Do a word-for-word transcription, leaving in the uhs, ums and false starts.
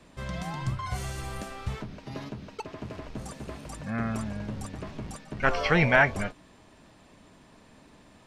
Mm, got three magnets.